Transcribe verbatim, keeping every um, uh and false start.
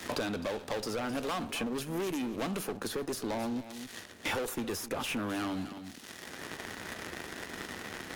down to Balthazar and had lunch, and it was really wonderful because we had this long, healthy discussion around